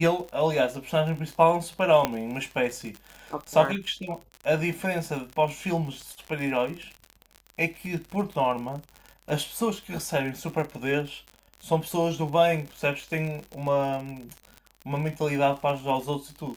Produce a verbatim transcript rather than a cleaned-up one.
Ele, aliás, a personagem principal é um super-homem, uma espécie. Okay. Só que a questão, a diferença para os filmes de super-heróis é que, por norma, as pessoas que recebem superpoderes são pessoas do bem, percebes? Que têm uma, uma mentalidade para ajudar os outros e tudo.